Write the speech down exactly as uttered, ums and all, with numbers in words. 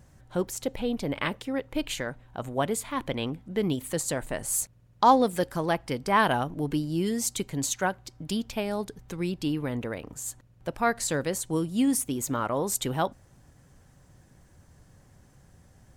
hopes to paint an accurate picture of what is happening beneath the surface. All of the collected data will be used to construct detailed three D renderings. The Park Service will use these models to help